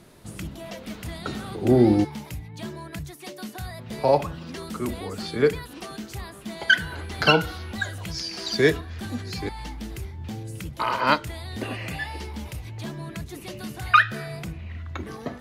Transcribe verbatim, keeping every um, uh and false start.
Ooh. Oh, good boy. Sit. Come. Sit. Sit. Uh-huh.